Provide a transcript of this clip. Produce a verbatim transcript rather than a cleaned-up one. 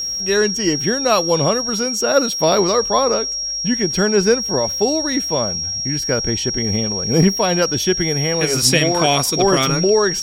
Guarantee if you're not one hundred percent satisfied with our product, you can turn this in for a full refund. You just got to pay shipping and handling. And then you find out the shipping and handling it's is the same more, cost of the or product. It's more